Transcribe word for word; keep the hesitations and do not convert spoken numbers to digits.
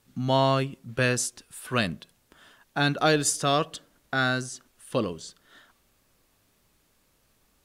my best friend. And I'll start as follows.